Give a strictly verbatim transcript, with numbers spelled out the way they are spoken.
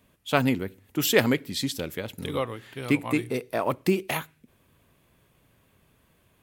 Så er han helt væk. Du ser ham ikke de sidste halvfjerds minutter. Det gør du ikke. Det, det, du det er, og det er